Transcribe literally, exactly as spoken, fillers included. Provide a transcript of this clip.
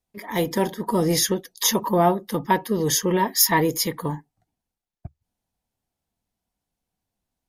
Nik aitortuko dizut txoko hau topatu duzula saritzeko.